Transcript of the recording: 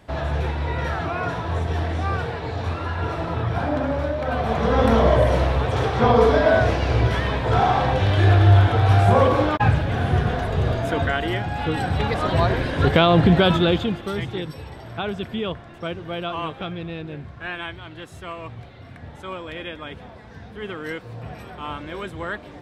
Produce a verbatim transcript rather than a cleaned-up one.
So proud of you. So, can you get some water? So Callum, congratulations first. And how does it feel? Right, right out, oh, you know, coming in and. Man, I'm, I'm just so, so elated. Like through the roof. Um, it was work.